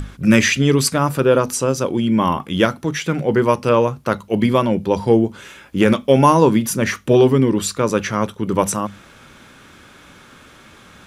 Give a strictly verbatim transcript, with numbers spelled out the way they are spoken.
Dnešní Ruská federace zaujímá jak počtem obyvatel, tak obývanou plochou jen o málo víc než polovinu Ruska začátku dvacátého